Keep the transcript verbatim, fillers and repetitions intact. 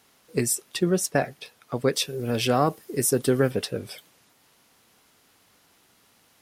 is "to respect", of which "rajab" is a derivative.